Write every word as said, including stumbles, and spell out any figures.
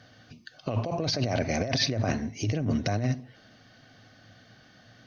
El poble s'allarga vers llevant i tramuntana